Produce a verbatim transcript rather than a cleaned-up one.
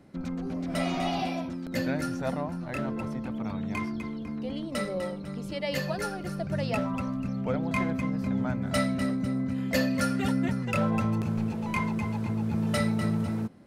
Detrás de ese cerro hay unas cositas para bañarse. Qué lindo. Quisiera ir. ¿Cuándo va a ir usted por allá? Podemos ir el fin de semana.